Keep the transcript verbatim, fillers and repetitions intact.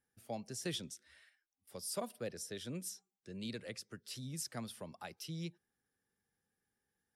informed decisions. For software decisions, the needed expertise comes from I T,